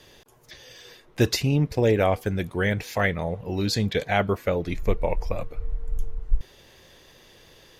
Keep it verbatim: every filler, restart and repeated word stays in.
The team played off in the Grand Final, losing to Aberfeldy Football Club.